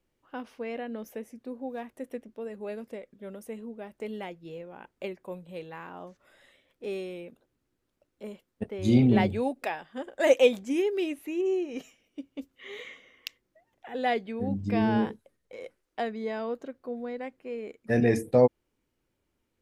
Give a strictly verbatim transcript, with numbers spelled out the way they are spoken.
afuera. No sé si tú jugaste este tipo de juegos. te- yo no sé si jugaste la lleva, el congelado, eh, este, la Jimmy, yuca. El Jimmy, sí. La el yuca. Jimmy, eh, había otro, ¿cómo era que, el que stop.